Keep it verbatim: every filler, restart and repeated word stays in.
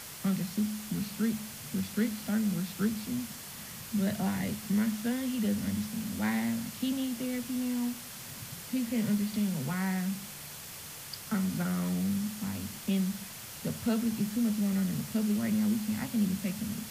honestly, restrict, restriction, restriction. But, like, my son, he doesn't understand why. Like, he needs therapy now. He can't understand why I'm gone. Like, in the public, it's too much going on in the public right now. We can't, I can't even take him to